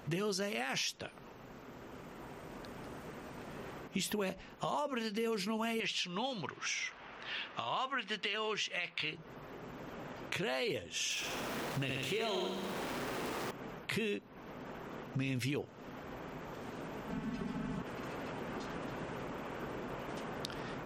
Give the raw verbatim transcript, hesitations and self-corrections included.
Deus é esta. Isto é, a obra de Deus não é estes números. A obra de Deus é que creias naquele que me enviou.